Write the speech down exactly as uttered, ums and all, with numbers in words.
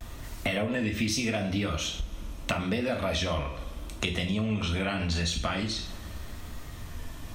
Era un edifici grandiós, també de rajol, que tenia uns grans espais